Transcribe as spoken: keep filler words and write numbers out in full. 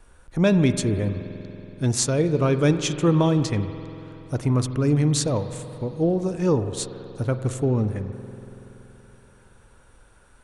Commend me to him, and say that I venture to remind him that he must blame himself for all the ills that have befallen him.